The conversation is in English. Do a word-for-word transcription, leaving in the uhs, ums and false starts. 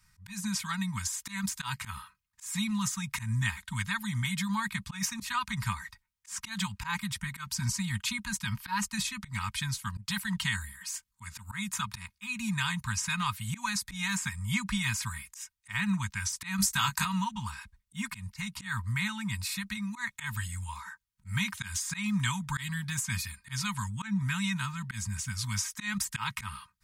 Business running with Stamps dot com. Seamlessly connect with every major marketplace and shopping cart. Schedule package pickups and see your cheapest and fastest shipping options from different carriers, with rates up to eighty-nine percent off U S P S and U P S rates. And with the Stamps dot com mobile app, you can take care of mailing and shipping wherever you are. Make the same no-brainer decision as over one million other businesses with Stamps dot com.